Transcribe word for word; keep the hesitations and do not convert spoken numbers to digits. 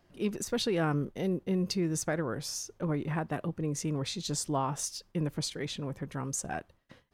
Especially um in into the Spider-Verse, where you had that opening scene where she's just lost in the frustration with her drum set,